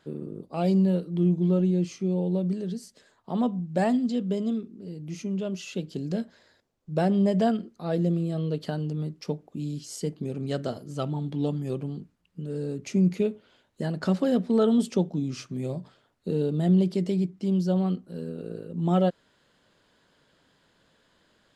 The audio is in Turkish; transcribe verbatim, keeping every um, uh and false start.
e, aynı duyguları yaşıyor olabiliriz. Ama bence benim e, düşüncem şu şekilde. Ben neden ailemin yanında kendimi çok iyi hissetmiyorum ya da zaman bulamıyorum? E, çünkü yani kafa yapılarımız çok uyuşmuyor. E, memlekete gittiğim zaman e, Maraş